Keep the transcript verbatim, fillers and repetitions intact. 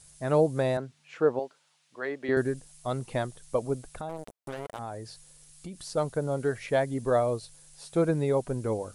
An old man, shriveled, gray-bearded, unkempt, but with kind gray eyes, deep sunken under shaggy brows, stood in the open door.